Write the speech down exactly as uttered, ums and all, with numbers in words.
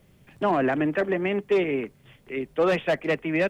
No, lamentablemente eh, toda esa creatividad